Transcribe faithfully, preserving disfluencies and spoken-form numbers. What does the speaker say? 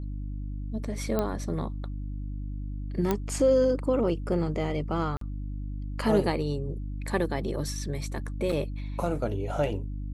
私は、その、夏頃行くのであれば、カはい。ルガリー、カルガリーおすすめしたくて、カルガリー、はい。